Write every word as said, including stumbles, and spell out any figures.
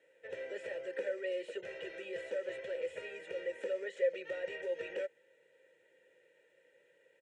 Let's have the courage so we can be a service, planting seeds when they flourish. Everybody will be nervous.